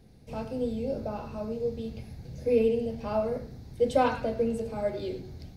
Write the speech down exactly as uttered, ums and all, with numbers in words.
talking to you about how we will be creating the power, the track that brings the power to you.